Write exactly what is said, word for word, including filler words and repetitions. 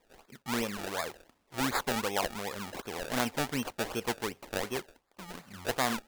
me and my wife, we spend a lot more in the store. And I'm thinking specifically Target. Mm-hmm. If I'm